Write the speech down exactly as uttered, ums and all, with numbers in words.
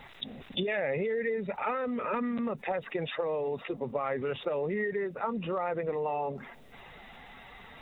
Yeah, here it is. I'm I'm a pest control supervisor, so here it is. I'm driving along.